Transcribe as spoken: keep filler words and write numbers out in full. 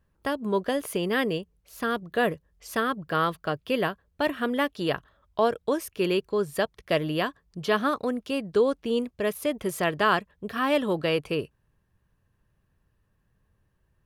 तब मुगल सेना ने सांपगढ़ सांप गाँव का किला पर हमला किया और उस किले को ज़ब्त कर लिया जहाँ उनके दो तीन प्रसिद्ध सरदार घायल हो गए थे।